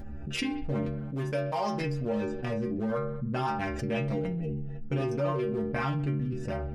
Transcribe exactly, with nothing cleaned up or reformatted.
Checkpoint was that all this was, as it were, not accidental in me, but as though it were bound to be so.